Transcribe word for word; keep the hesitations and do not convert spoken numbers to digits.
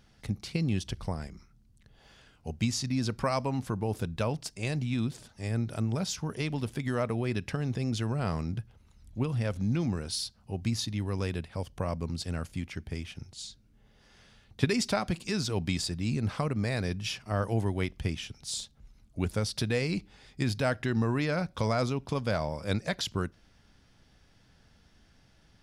continues to climb. Obesity is a problem for both adults and youth, and unless we're able to figure out a way to turn things around, we'll have numerous obesity-related health problems in our future patients. Today's topic is obesity and how to manage our overweight patients. With us today is Doctor Maria Collazo Clavel, an expert.